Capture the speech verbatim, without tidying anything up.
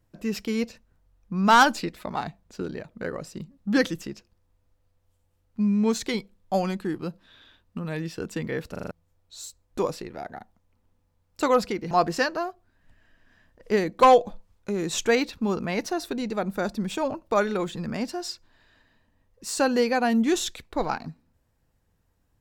Det skete meget tit for mig tidligere, vil jeg godt sige. Virkelig tit. Måske ovenikøbet, nu når jeg lige sidder og tænker efter, stort set hver gang. Så kunne der ske det. Jeg var oppe i centret, øh, går øh, straight mod Matas, fordi det var den første mission, Body Lotion i Matas. Så ligger der en Jysk på vejen.